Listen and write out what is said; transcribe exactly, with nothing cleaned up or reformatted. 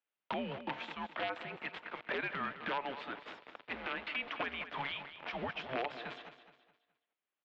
goal of surpassing its competitor Donaldson's. In nineteen twenty-three, George lost his